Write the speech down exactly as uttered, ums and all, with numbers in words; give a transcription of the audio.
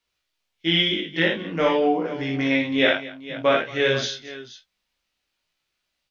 He didn't know the man yet, but his